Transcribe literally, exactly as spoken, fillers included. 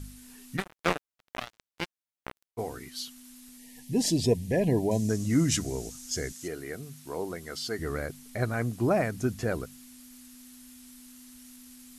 You know stories. This is a better one than usual, said Gillian, rolling a cigarette, and I'm glad to tell it.